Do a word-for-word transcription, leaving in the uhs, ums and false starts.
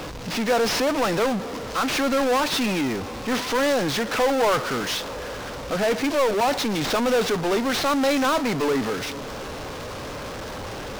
If you've got a sibling, they're, I'm sure they're watching you. Your friends, your coworkers. Okay, people are watching you. Some of those are believers, some may not be believers.